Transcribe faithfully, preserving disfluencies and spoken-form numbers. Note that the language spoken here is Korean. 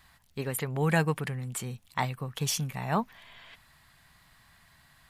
이것을 뭐라고 부르는지 알고 계신가요?